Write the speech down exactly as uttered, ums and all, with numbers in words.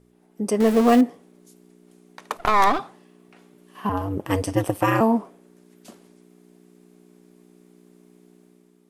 And another one. R. Um, and another vowel.